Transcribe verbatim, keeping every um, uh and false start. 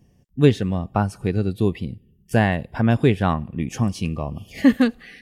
为什么巴斯奎特的作品在拍卖会上屡创新高呢？